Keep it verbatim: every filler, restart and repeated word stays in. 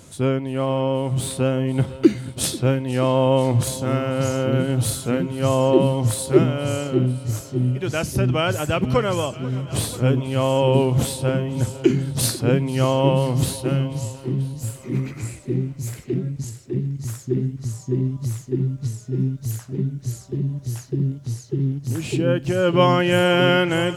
Sen ya Hüseyin, sen ya Hüseyin, sen ya Hüseyin. این دو دستت باید ادب کنه با sen ya Hüseyin, sen ya Hüseyin. میشه که باین